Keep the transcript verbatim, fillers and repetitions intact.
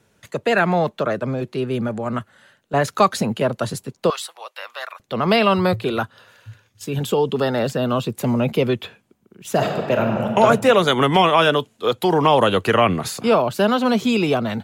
Perämoottoreita myytiin viime vuonna lähes kaksinkertaisesti toissa vuoteen verrattuna. Meillä on mökillä, siihen soutuveneeseen on sitten semmoinen kevyt sähköperämoottori. Ai, teillä on semmoinen, mä oon ajanut Turun Aurajoki rannassa. Joo, sehän on semmoinen hiljainen.